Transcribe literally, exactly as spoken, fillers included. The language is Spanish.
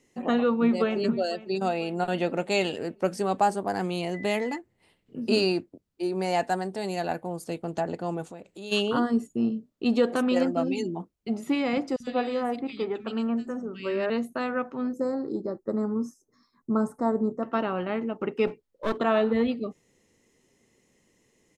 algo muy De bueno. fijo, de fijo. Y no, yo creo que el, el próximo paso para mí es verla Ujú. y inmediatamente venir a hablar con usted y contarle cómo me fue. Y Ay, sí. Y yo también espero lo entonces, mismo. sí, de hecho, eso igual iba a decir que yo también entonces voy a ver esta de Rapunzel y ya tenemos más carnita para hablarla, porque otra vez le digo,